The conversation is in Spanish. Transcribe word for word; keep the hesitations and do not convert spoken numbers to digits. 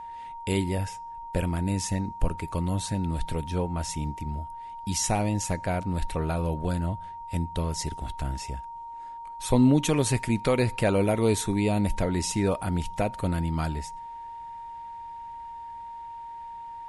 Ellas permanecen porque conocen nuestro yo más íntimo y saben sacar nuestro lado bueno en toda circunstancia. Son muchos los escritores que a lo largo de su vida han establecido amistad con animales.